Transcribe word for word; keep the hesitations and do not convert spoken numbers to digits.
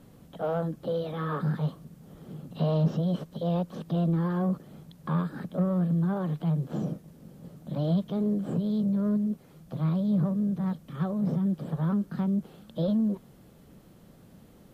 Und die Rache. Es ist jetzt genau acht Uhr morgens. Legen Sie nun dreihunderttausend Franken in